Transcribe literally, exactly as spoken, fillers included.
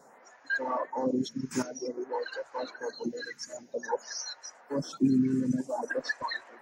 The original BlackBerry was the first popular example of push email in a wireless format.